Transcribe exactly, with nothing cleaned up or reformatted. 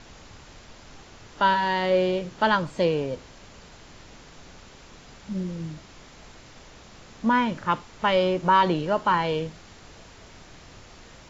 ไปฝรั่งเศสอืมไม่ครับไปบาหลีก็ไป